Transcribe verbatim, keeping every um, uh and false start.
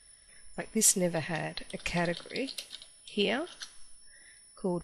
Like this never had a category here called